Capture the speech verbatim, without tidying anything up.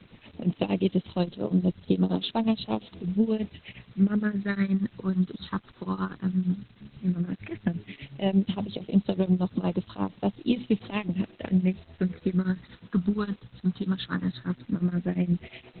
Und zwar geht es heute um das Thema Schwangerschaft, Geburt, Mama sein. Und ich habe vor, ähm, Mama ist gestern, ähm, habe ich auf Instagram nochmal gefragt, was ihr für Fragen habt an mich zum Thema Geburt, zum Thema Schwangerschaft, Mama sein.